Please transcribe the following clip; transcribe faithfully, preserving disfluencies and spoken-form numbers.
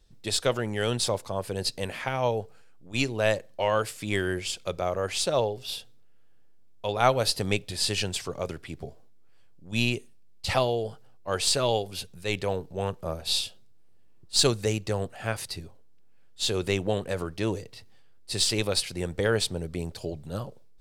discovering your own self-confidence and how we let our fears about ourselves allow us to make decisions for other people. We tell ourselves they don't want us, so they don't have to. So they won't ever do it to save us from the embarrassment of being told no.